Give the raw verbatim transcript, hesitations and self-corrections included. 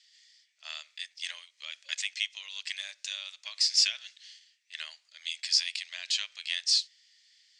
Um, it, you know, I, I think people are looking at uh, the Bucks in seven. You know, I mean, because they can match up against